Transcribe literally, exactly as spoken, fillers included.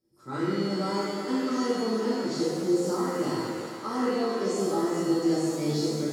Crying Life and Iredale membership in Saga. Iredale is the last destination for